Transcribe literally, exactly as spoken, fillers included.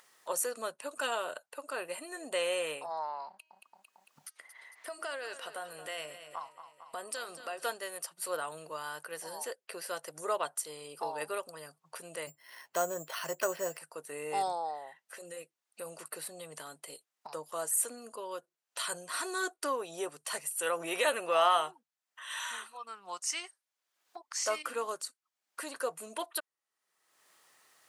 어세스먼트 평가, 평가를 했는데, 어. 평가를 받았는데, 어. 완전 말도 안 되는 점수가 나온 거야. 그래서 어. 선생, 교수한테 물어봤지. 이거 어. 왜 그런 거냐고. 근데 나는 잘했다고 생각했거든. 어. 근데 영국 교수님이 나한테, 어. 너가 쓴 거 단 하나도 이해 못하겠어. 라고 얘기하는 거야. 그거는 뭐지? 혹시? 나 그래가지고, 그니까 문법적